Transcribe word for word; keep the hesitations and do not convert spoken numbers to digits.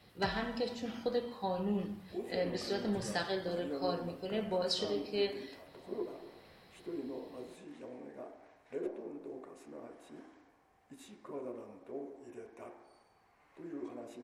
و همین که چون خود کانون به صورت مستقل داره کار میکنه باعث شده که